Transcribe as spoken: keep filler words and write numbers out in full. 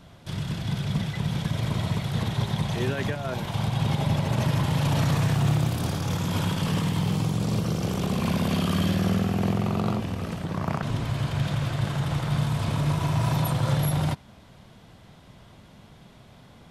Here they go.